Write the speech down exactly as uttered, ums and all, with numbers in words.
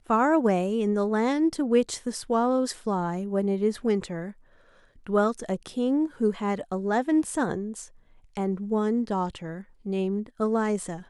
Far away in the land to which the swallows fly when it is winter, dwelt a king who had eleven sons and one daughter named Eliza.